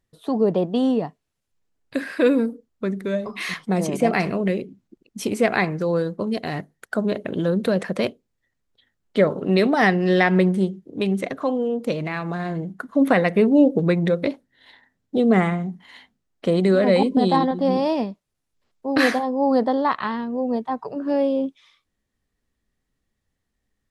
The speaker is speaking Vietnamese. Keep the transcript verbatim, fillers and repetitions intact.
Sugar Daddy à? Buồn cười. Mà chị Sugar xem ảnh Daddy. ông đấy, chị xem ảnh rồi công nhận là công nhận là lớn tuổi thật ấy. Kiểu nếu mà là mình thì mình sẽ không thể nào mà, không phải là cái gu của mình được ấy, nhưng mà cái Nhưng đứa mà gu đấy người ta thì nó thế. Gu người ta gu người ta lạ, gu người ta cũng hơi